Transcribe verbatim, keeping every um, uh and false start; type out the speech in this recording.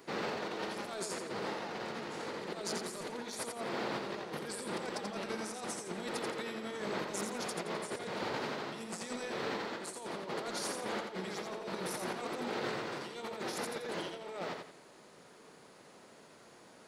китайское, китайское сотрудничество. В результате модернизации мы теперь имеем возможность выпускать бензины высокого качества по международным стандартам евро четыре, евро